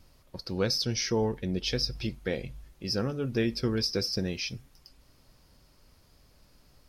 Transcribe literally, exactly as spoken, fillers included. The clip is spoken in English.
of the western shore in the Chesapeake Bay is another day tourist destination.